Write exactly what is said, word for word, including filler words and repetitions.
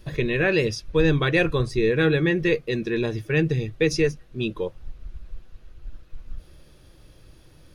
Las generales pueden variar considerablemente entre las diferentes especies "Mico".